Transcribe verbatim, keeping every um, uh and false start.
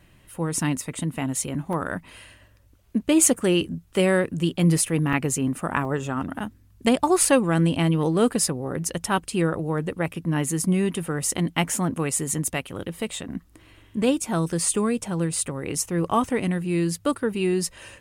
for science fiction, fantasy, and horror. Basically, they're the industry magazine for our genre. They also run the annual Locus Awards, a top-tier award that recognizes new, diverse, and excellent voices in speculative fiction. They tell the storyteller's stories through author interviews, book reviews,